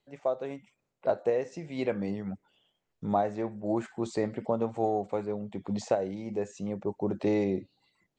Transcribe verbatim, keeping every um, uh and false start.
De fato, a gente até se vira mesmo. Mas eu busco sempre quando eu vou fazer um tipo de saída, assim, eu procuro ter